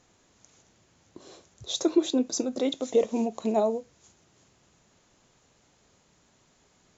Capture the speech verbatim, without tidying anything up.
что можно посмотреть по первому каналу